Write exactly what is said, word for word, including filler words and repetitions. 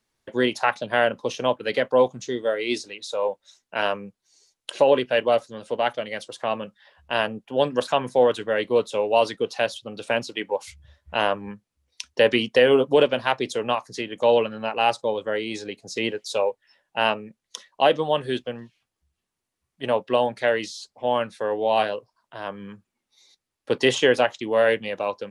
really tackling hard and pushing up, but they get broken through very easily. So um, Foley played well for them on the full back line against Roscommon, and one Roscommon forwards are very good, so it was a good test for them defensively. But um, they'd be they would have been happy to have not conceded a goal, and then that last goal was very easily conceded. So um, I've been one who's been, you know, blowing Kerry's horn for a while, um, but this year has actually worried me about them.